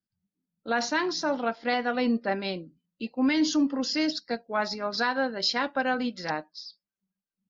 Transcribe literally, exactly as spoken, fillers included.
La sang se'ls refreda lentament i comença un procés que quasi els ha de deixar paralitzats.